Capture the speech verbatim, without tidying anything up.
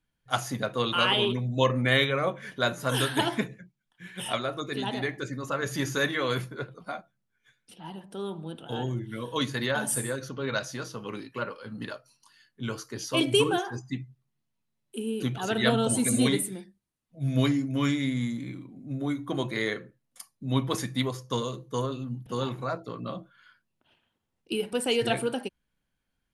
Así está todo el rato con un Ay. humor negro, lanzándote, hablándote en Claro. indirecto, así no sabes si es serio o es de verdad. Claro, es todo muy raro. Uy, no. Uy, sería As sería supergracioso porque, claro, eh, mira, los que El son tema dulces, tip eh, tipo, a ver, no, serían no, como sí, que sí, sí, muy decime. muy muy muy como que muy positivos todo todo el todo el Claro. rato, ¿no? Y después hay otras Serían frutas que